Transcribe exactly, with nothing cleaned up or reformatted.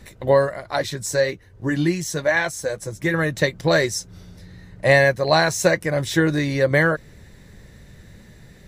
or I should say release of assets that's getting ready to take place. And at the last second, I'm sure the American